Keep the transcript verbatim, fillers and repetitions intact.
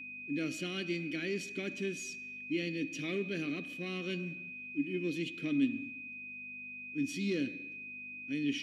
Und er sah den Geist Gottes wie eine Taube herabfahren und über sich kommen. Und siehe, eine